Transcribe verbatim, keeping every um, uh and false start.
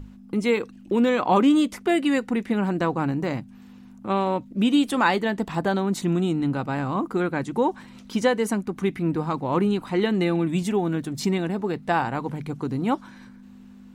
이제 오늘 어린이 특별기획 브리핑을 한다고 하는데 어, 미리 좀 아이들한테 받아놓은 질문이 있는가 봐요. 그걸 가지고 기자 대상 또 브리핑도 하고 어린이 관련 내용을 위주로 오늘 좀 진행을 해보겠다라고 밝혔거든요.